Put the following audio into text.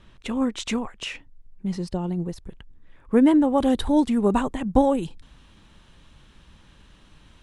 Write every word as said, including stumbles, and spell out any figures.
"George, George," Missus Darling whispered, "remember what I told you about that boy?"